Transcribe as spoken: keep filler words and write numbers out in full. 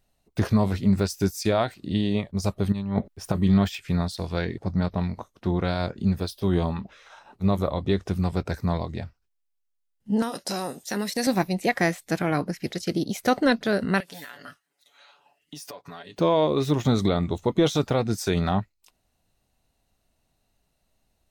tych nowych inwestycjach i zapewnieniu stabilności finansowej podmiotom, które inwestują w nowe obiekty, w nowe technologie. No to samo się nasuwa, więc jaka jest rola ubezpieczycieli? Istotna czy marginalna? Istotna i to z różnych względów. Po pierwsze tradycyjna.